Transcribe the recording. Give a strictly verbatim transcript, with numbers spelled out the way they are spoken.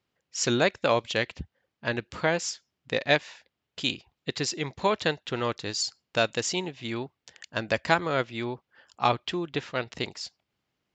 Select the object and press the F key. It is important to notice that the scene view and the camera view are two different things.